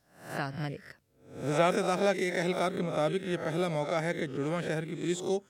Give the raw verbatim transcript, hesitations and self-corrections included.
साधना लेख। वज़ारत दाखिला के एक अहलकार के मुताबिक ये पहला मौका है कि जुड़वां शहर की पुलिस को